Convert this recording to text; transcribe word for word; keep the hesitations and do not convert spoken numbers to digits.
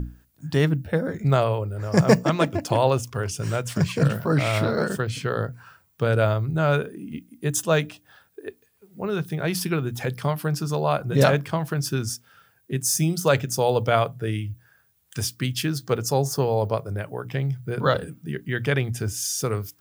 David Perry. No, no, no. I'm, I'm like the tallest person. That's for sure. for uh, sure. For sure. But um, no, it's like one of the things, I used to go to the TED conferences a lot. And the yeah. TED conferences, it seems like it's all about the the speeches, but it's also all about the networking. The, right. You're, you're getting to sort of